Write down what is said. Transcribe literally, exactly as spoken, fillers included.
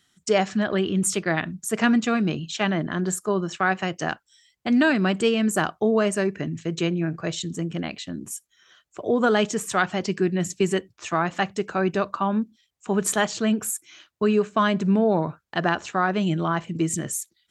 definitely Instagram. So come and join me, Shannon underscore the Thrive Factor. And no, my D Ms are always open for genuine questions and connections. For all the latest Thrive Factor goodness, visit thrivefactorco.com forward slash links, where you'll find more about thriving in life and business.